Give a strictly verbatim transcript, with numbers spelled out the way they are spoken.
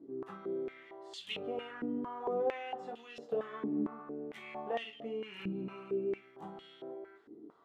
Speaking words of wisdom, let it be.